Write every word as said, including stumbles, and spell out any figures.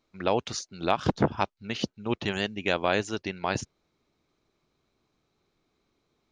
Am lautesten lacht hat nicht notwendigerweise den meisten